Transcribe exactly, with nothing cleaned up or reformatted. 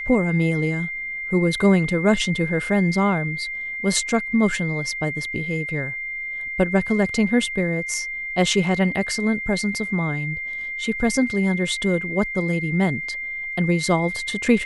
Poor Amelia, who was going to rush into her friend's arms, was struck motionless by this behaviour, but recollecting her spirits, as she had an excellent presence of mind, she presently understood what the lady meant, and resolved to treat